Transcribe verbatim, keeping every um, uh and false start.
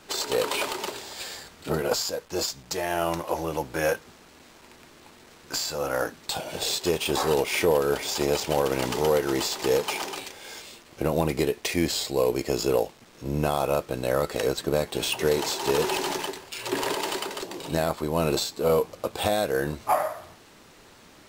stitch. We're going to set this down a little bit so that our t stitch is a little shorter. See, that's more of an embroidery stitch. We don't want to get it too slow because it'll knot up in there. Okay, let's go back to straight stitch. Now if we wanted to stow a pattern,